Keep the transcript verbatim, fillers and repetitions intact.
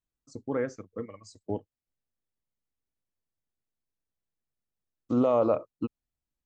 بس كوره ياسر ابراهيم، انا ماسك كوره. لا لا